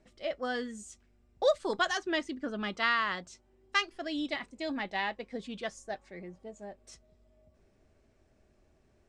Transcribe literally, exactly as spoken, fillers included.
It was awful, but that's mostly because of my dad. Thankfully, you don't have to deal with my dad because you just slept through his visit.